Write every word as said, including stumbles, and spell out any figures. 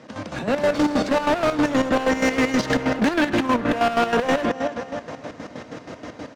है रूठा मेरा इश्क दिल टूटा रे।